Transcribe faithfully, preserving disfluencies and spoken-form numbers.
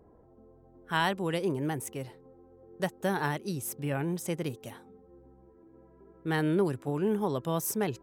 Her bor det ingen mennesker. Dette er isbjørnen sitt rike. Men Nordpolen holder på å smelte